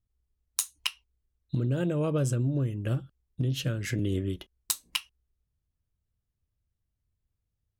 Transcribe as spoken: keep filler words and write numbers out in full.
munaana wabazamu mwenda n'enshanju n'ibiri.